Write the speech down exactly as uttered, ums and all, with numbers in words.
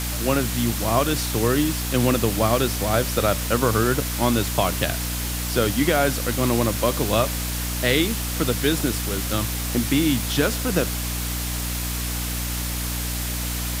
one of the wildest stories and one of the wildest lives that I've ever heard on this podcast. So you guys are going to want to buckle up, A, for the business wisdom, and B, just for the